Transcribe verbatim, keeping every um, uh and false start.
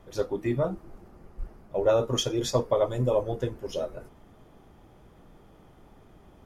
Executiva, haurà de procedir-se al pagament de la multa imposada.